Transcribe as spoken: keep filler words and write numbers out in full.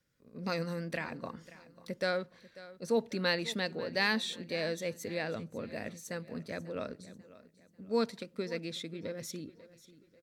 nagyon-nagyon drága. Tehát a, az optimális megoldás, ugye az egyszerű állampolgár szempontjából az volt, hogyha közegészségügybe veszi